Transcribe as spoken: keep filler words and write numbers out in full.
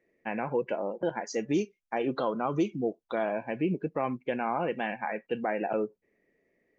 à, nó hỗ trợ, tức là Hải sẽ viết, Hải yêu cầu nó viết một uh, Hải viết một cái prompt cho nó để mà Hải trình bày là ừ